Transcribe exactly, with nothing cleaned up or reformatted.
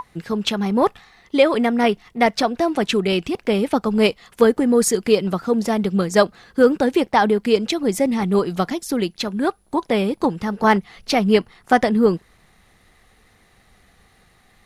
không hai mốt. Lễ hội năm nay đặt trọng tâm vào chủ đề thiết kế và công nghệ với quy mô sự kiện và không gian được mở rộng, hướng tới việc tạo điều kiện cho người dân Hà Nội và khách du lịch trong nước, quốc tế cùng tham quan, trải nghiệm và tận hưởng